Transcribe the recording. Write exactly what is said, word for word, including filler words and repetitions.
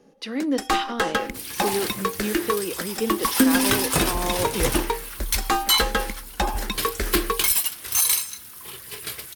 during this time, so you're, you're Philly, are you getting to travel all? Yeah.